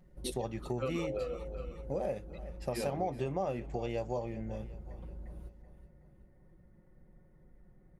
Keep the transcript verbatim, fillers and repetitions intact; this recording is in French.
Histoire du Covid. Ouais, sincèrement, demain, il pourrait y avoir une...